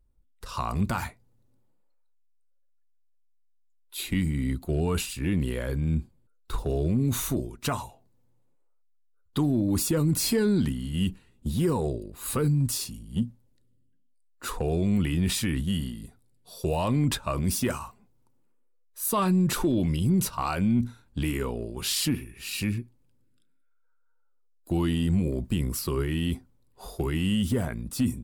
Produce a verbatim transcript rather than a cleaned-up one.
唐代。去国十年同复照，渡乡千里又分歧。重林示意皇丞相，三处鸣残柳氏诗。归暮并随回雁尽，